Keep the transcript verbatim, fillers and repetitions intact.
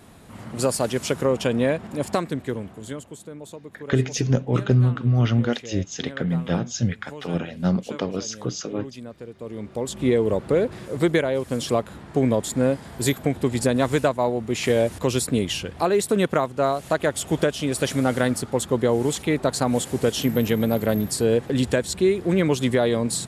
w zasadzie przekroczenie w tamtym kierunku. W związku z tym osoby, które... Коллективный орган мы можем гордиться рекомендациями, которые нам удалось согласовать. Ludzi na terytorium Polski i Europy wybierają ten szlak północny, z ich punktu widzenia wydawałoby się korzystniejszy. Ale jest to nieprawda. Tak jak skuteczni jesteśmy na granicy polsko-białoruskiej, tak samo skuteczni będziemy na granicy litewskiej, uniemożliwiając